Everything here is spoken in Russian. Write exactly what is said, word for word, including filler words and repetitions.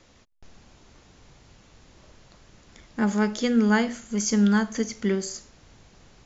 авакин лайф восемнадцать плюс